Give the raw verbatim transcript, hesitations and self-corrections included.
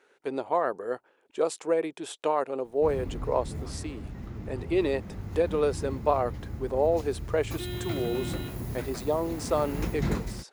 in the harbor, just ready to start on a voyage across the sea, and in it Daedalus embarked with all his precious tools and his young son Icarus.